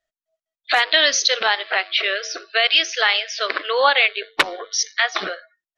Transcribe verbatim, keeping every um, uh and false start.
Fender still manufactures various lines of lower-end imports as well.